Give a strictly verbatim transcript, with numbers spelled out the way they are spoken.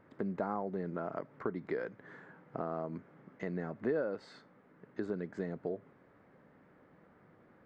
It's been dialed in uh, pretty good. Um, and now this is an example